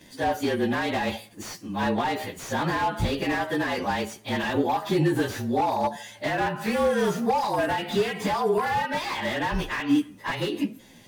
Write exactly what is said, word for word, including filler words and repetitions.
stuff the other night, I, my wife had somehow taken out the nightlights, and I walk into this wall, and I'm feeling this wall, and I can't tell where I'm at, and I mean, I, I hate to